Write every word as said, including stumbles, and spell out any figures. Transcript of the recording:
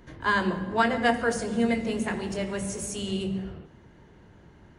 Um, one of the first in human things that we did was to see